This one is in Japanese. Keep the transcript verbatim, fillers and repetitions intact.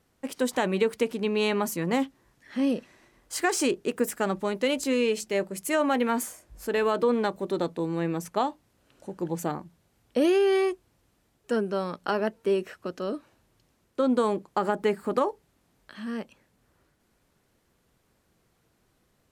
としては魅力的に見えますよね。はい。しかしいくつかのポイントに注意しておく必要もあります。それはどんなことだと思いますか、国母さん。えー、どんどん上がっていくこと。どんどん上がっていくこと。はい。